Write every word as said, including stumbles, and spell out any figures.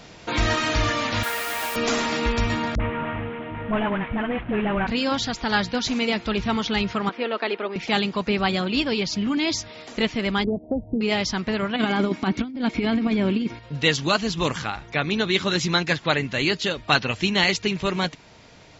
Hola, buenas tardes, soy Laura Ríos. Hasta las dos y media actualizamos la información local y provincial en COPE Valladolid. Hoy es lunes, trece de mayo, festividad de San Pedro Regalado, patrón de la ciudad de Valladolid. Desguaces Borja, Camino Viejo de Simancas cuarenta y ocho, patrocina este informativo.